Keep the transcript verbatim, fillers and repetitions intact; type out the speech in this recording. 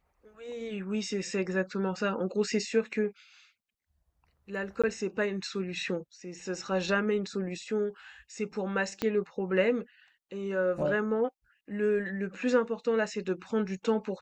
Oui, oui, c'est c'est exactement ça. En gros, c'est sûr que l'alcool, c'est pas une solution. C'est, ce sera jamais une solution. C'est pour masquer le problème. Et euh, Ouais. vraiment, le, le plus important là, c'est de prendre du temps pour